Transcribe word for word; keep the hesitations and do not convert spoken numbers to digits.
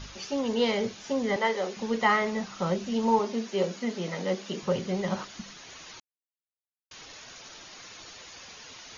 心里面心里的那种孤单和寂寞，就只有自己能够体会，真的。